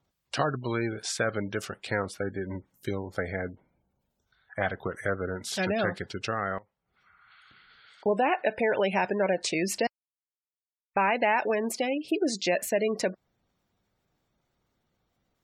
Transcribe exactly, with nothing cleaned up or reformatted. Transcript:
It's hard to believe that seven different counts they didn't feel they had adequate evidence to take it to trial. Well, that apparently happened on a Tuesday. By that Wednesday, he was jet setting to